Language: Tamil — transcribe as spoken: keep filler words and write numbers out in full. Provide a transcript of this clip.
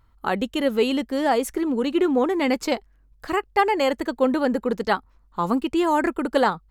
அடிக்கிற வெயிலுக்கு ஐஸ்கிரீம் உருகிடுமோன்னு நெனச்சேன். கரெக்ட்டான நேரத்துக்கு கொண்டு வந்து குடுத்துட்டான். அவன்கிட்டயே ஆர்டர் குடுக்கலாம்.